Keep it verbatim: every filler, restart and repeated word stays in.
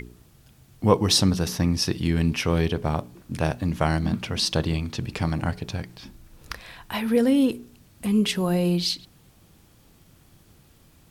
what were some of the things that you enjoyed about that environment or studying to become an architect? I really enjoyed